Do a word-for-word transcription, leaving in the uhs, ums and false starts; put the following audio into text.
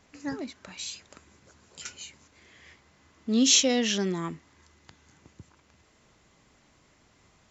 Да. Ой, спасибо. Нищая жена.